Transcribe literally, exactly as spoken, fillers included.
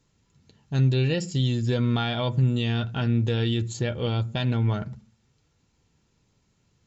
And this is my opinion, and it's a final one.